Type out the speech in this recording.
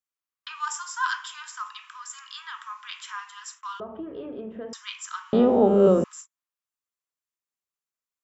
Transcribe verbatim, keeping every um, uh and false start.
It was also accused of imposing inappropriate charges for locking in interest rates on new home loans.